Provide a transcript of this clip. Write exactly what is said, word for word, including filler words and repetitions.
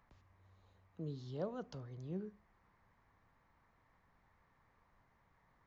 ева турнир